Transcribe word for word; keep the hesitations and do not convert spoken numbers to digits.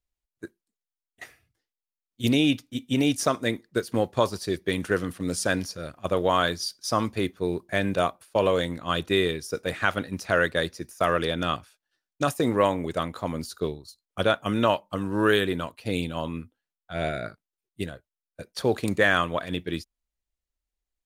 you need you need something that's more positive being driven from the center. Otherwise, some people end up following ideas that they haven't interrogated thoroughly enough. Nothing wrong with uncommon schools. I don't. I'm not. I'm really not keen on, uh, you know, talking down what anybody's